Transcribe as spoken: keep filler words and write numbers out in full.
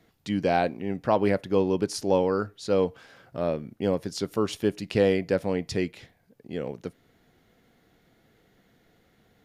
do that. You probably have to go a little bit slower. So, um, you know, if it's the first fifty K, definitely take, you know, the